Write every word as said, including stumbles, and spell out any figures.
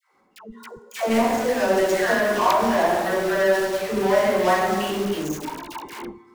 And so the term also refers to more than one species.